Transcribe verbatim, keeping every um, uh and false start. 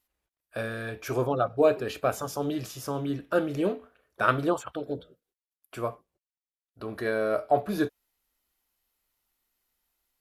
Euh, tu revends la boîte, je sais pas, cinq cent mille, six cent mille, un million, t'as un million sur ton compte, tu vois. Donc, euh, en plus de